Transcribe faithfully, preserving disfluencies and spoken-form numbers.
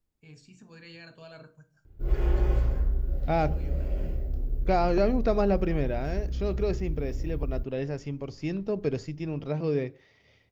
eh, sí se podría llegar a toda la respuesta. Ah, Creo yo, ¿eh? claro, a mí me gusta más la primera, ¿eh? Yo no creo que sea impredecible por naturaleza cien por ciento, pero sí tiene un rasgo de